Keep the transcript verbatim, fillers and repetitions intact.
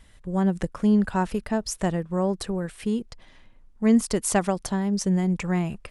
one of the clean coffee cups that had rolled to her feet, rinsed it several times, and then drank.